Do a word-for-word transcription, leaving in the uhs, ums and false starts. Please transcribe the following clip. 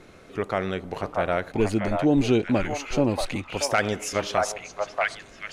lokalnych bohaterach. Prezydent Łomży Mariusz Chrzanowski. Powstaniec warszawski.